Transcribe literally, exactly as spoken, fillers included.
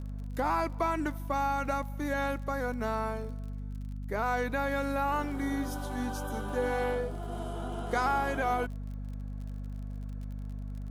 Call upon the Father for help on your night. Guide on you along these streets today. Guide all